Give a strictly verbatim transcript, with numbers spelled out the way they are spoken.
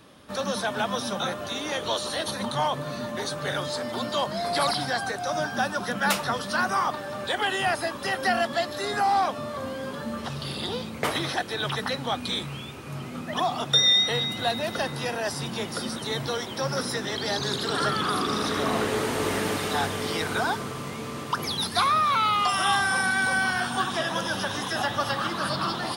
Todos hablamos sobre ti, egocéntrico. Espera un segundo. ¿Ya olvidaste todo el daño que me has causado? ¡Deberías sentirte arrepentido! ¿Qué? Fíjate lo que tengo aquí. Oh, el planeta Tierra sigue existiendo y todo se debe a nuestros sacrificios. ¿La Tierra? ¡Ah! ¿Por qué demonios existe esa cosa aquí? Nosotros